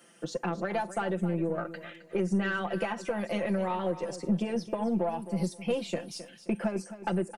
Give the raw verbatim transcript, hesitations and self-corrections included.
Uh, right outside of New York, is now a gastroenterologist, gives bone broth to his patients because of its